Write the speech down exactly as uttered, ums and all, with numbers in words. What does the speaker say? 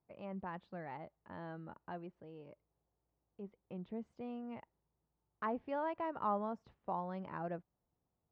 and Bachelorette, um, obviously is interesting. I feel like I'm almost falling out of